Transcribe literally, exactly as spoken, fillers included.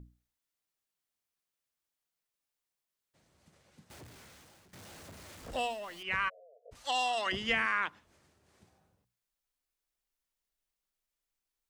Oh ja! Oh ja!